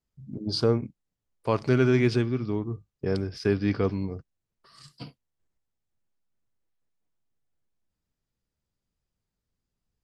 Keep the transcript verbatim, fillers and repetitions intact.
İnsan partneriyle de gezebilir, doğru. Yani sevdiği kadınla.